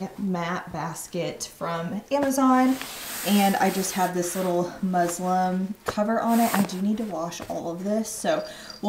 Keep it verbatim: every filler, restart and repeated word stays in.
mat basket from Amazon, and I just have this little muslin cover on it. I do need to wash all of this, so we'll